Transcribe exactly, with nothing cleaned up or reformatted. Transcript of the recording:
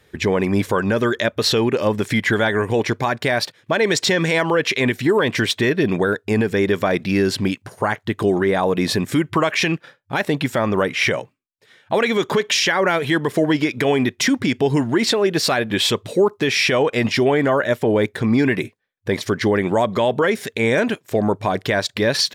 For joining me for another episode of the Future of Agriculture podcast. My name is Tim Hamrich, and if you're interested in where innovative ideas meet practical realities in food production, I think you found the right show. I want to give a quick shout out here before we get going to two people who recently decided to support this show and join our F O A community. Thanks for joining Rob Galbraith and former podcast guest